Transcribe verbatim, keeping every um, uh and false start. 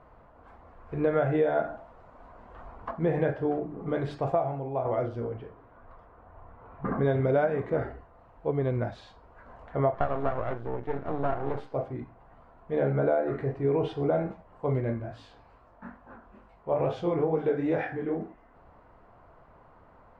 إنما هي مهنة من اصطفاهم الله عز وجل من الملائكة ومن الناس، كما قال الله عز وجل: الله يصطفي من الملائكة رسلا ومن الناس. والرسول هو الذي يحمل